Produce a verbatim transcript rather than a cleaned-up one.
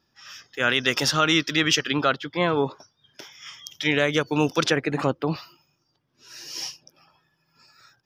तो यार ये देखें सारी इतनी अभी शटरिंग कर चुके हैं, वो इतनी रहेगी। आपको मैं ऊपर चढ़ के दिखाता हूँ।